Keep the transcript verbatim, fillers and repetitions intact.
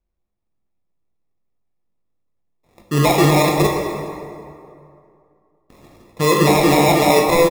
La, la, la, la, la, la.